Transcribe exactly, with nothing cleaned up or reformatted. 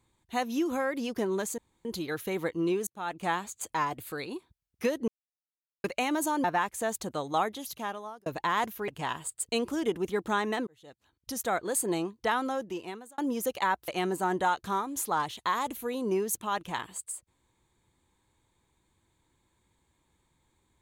Have you heard you can listen to your favorite news podcasts ad-free? Good news. With Amazon, you have access to the largest catalog of ad-free podcasts included with your Prime membership. To start listening, download the Amazon Music app at amazon.com slash ad-free news podcasts.